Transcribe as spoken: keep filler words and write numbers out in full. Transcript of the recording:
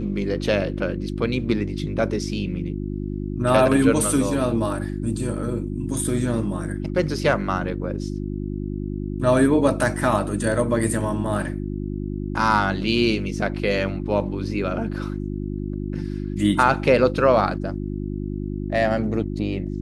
C'è, cioè, disponibile di cintate simili. No, cioè, voglio un posto dopo. vicino al mare. Vicino, un posto vicino al mare. E penso sia a mare questo. No, voglio proprio attaccato, cioè roba che siamo a mare. Ah, lì mi sa che è un po' abusiva la cosa. Dici. Ah, ok, l'ho trovata. Eh, ma è bruttina.